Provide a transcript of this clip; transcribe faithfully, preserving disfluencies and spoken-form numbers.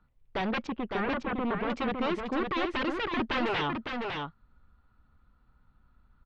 தங்கச்சிக்கு கள்ளப்பாட்டில பிடிச்சதுக்கு ஸ்கூட்டியை பரிசா கொடுத்தாங்களா?